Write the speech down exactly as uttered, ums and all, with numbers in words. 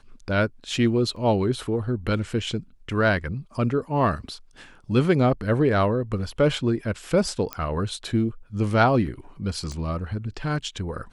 that she was always, for her beneficent dragon, under arms, living up every hour, but especially at festal hours, to the value Missus Louder had attached to her.